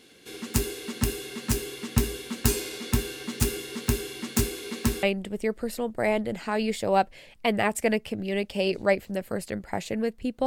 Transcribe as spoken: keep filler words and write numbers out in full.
With your personal brand and how you show up, and that's going to communicate right from the first impression with people.